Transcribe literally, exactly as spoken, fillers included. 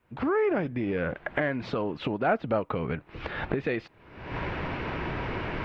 Great idea. And so, so that's about COVID. They say